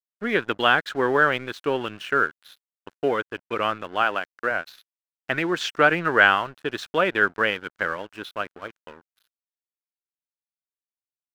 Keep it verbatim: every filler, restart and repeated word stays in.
Three of the blacks were wearing the stolen shirts. The fourth had put on the lilac dress, and they were strutting around to display their brave apparel just like white folks.